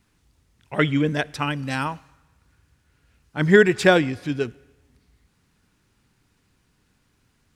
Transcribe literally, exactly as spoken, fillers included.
Are you in that time now? I'm here to tell you through the